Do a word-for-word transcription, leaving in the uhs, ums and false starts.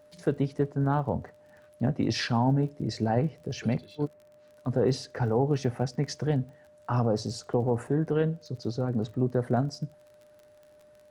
verdichtete Nahrung. Ja, die ist schaumig, die ist leicht, das schmeckt Richtig. gut und da ist kalorisch ja fast nichts drin. Aber es ist Chlorophyll drin, sozusagen das Blut der Pflanzen.